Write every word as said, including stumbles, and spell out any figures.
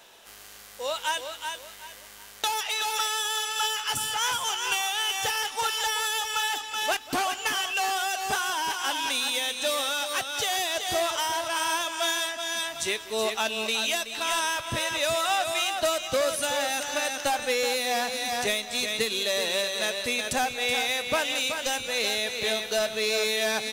जेको अलीअ खां फिरियो वेंदो दोज़ख तरे जंहिंजी दिलि नथी ठरे भली करे पियो करे।